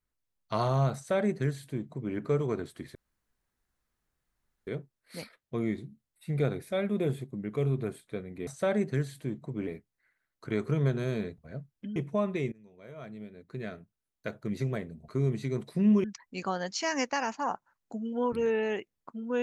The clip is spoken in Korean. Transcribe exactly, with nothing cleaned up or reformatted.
아, 쌀이 될 수도 있고 밀가루가 될 수도 있어요? 네. 어, 이게 신기하다. 쌀도 될 수 있고 밀가루도 될 수 있다는 게 쌀이 될 수도 있고 밀 그래요. 그러면은 뭐요? 이 포함되어 있는 건가요? 아니면은 그냥 딱 음식만 있는 거? 그 음식은 국물이 음, 이거는 취향에 따라서 국물을, 국물